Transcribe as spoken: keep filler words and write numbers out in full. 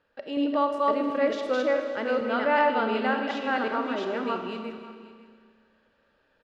Inbox refresh कर आणि नव्या ईमेलाविषयी मला माहिती दे.